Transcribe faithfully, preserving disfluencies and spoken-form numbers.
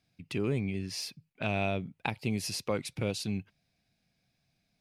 doing is uh, acting as a spokesperson